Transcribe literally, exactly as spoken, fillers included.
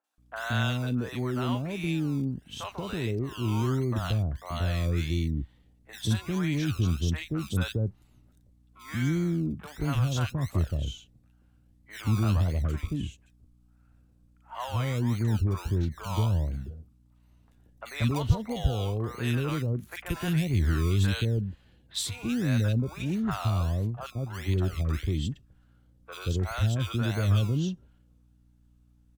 and, and they were now being subtly lured back by the insinuations and statements that you don't have a sacrifice, you don't have a high priest. How are you going to approach God? And the Apostle Paul laid it out thick and heavy here. He said, seeing then that we have a great high priest that has passed into the heaven,